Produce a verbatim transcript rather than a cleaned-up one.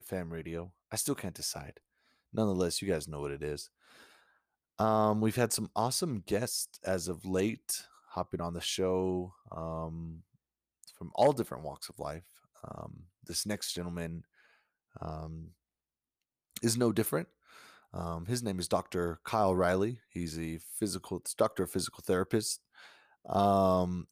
Fam Radio. I still can't decide. Nonetheless, you guys know what it is. Um, we've had some awesome guests as of late hopping on the show um, from all different walks of life. Um, this next gentleman um, is no different. Um, his name is Doctor Kyle Riley. He's a physical, doctor of physical therapist. Um,